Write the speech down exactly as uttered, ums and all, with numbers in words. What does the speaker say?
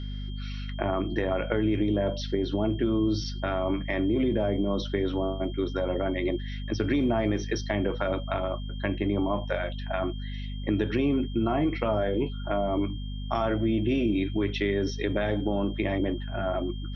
Um, there are early relapse phase one twos um, and newly diagnosed phase one twos that are running. And, and so DREAM nine is, is kind of a, a continuum of that. Um, in the DREAM nine trial, um, R V D, which is a backbone P I M I D um,